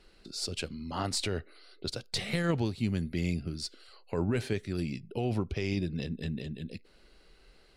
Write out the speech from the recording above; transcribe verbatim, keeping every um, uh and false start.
such a monster, just a terrible human being who's horrifically overpaid and and and, and, and